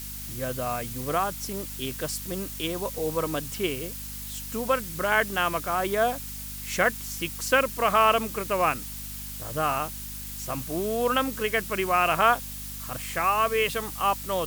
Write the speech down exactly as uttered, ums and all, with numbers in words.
यदा युवराज् सिङ्घ् एकस्मिन् एव ओवर् मध्ये स्टुवर्ट् ब्राड् नामकाय षट् सिक्सर् प्रहारं कृतवान् तदा सम्पूर्णं क्रिकेट् परिवारः हर्षावेशम् आप्नोत्।